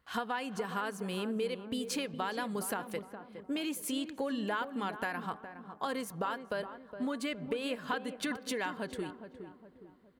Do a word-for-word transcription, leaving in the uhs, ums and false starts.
ہوائی جہاز میں میرے پیچھے والا مسافر میری سیٹ کو لات مارتا رہا اور اس بات پر مجھے بے حد چڑچڑاہٹ ہوئی۔